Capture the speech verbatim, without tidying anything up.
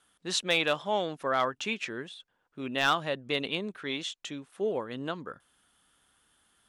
This made a home for our teachers, who now had been increased to four in number.